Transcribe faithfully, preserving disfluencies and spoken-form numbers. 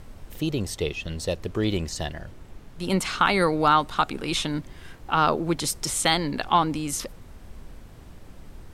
feeding stations at the breeding center. The entire wild population uh, would just descend on these